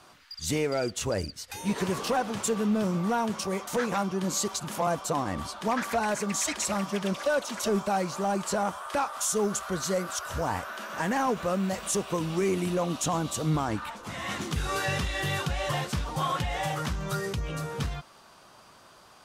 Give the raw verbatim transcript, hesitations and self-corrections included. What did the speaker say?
Zero tweets. You could have travelled to the moon round trip three hundred sixty-five times. one thousand six hundred thirty-two days later, Duck Sauce presents Quack, an album that took a really long time to make.